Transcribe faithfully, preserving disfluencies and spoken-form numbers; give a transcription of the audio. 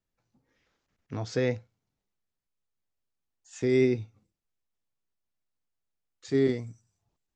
No sé. Sí. Sí.